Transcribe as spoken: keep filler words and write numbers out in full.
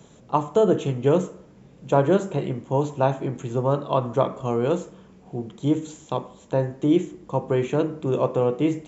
after the changes judges can impose life imprisonment on drug couriers who give substantive cooperation to the authorities